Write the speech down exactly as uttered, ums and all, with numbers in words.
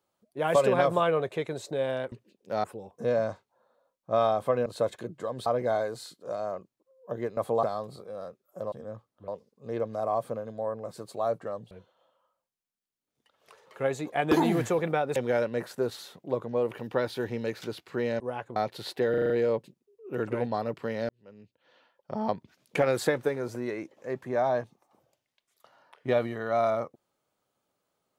Yeah, I funny still enough, have mine on a kick and snare uh, floor. Yeah. Uh, funny enough, such good drums. A lot of guys uh, are getting off a lot of sounds. Uh, I don't, you know, don't need them that often anymore unless it's live drums. Crazy. And then you were talking about this. Same guy that makes this locomotive compressor. He makes this preamp. Rack uh, it's a stereo or dual mono preamp, and um, kind of the same thing as the A P I. You have your uh,